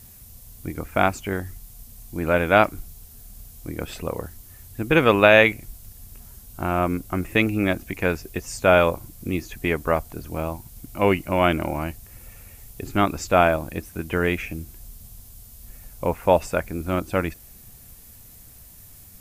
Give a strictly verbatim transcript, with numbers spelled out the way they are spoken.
we go faster, we let it up, we go slower. There's a bit of a lag. Um, I'm thinking that's because its style needs to be abrupt as well. Oh, oh, I know why. It's not the style, it's the duration. Oh, false seconds. No, it's already...